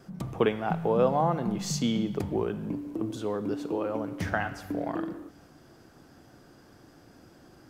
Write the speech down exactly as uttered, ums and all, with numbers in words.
putting that oil on, and you see the wood absorb this oil and transform.